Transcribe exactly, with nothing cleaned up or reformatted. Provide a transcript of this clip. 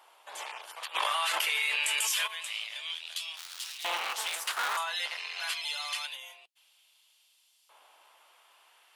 Walking seven a.m. in the morning. She's calling, I'm yawning.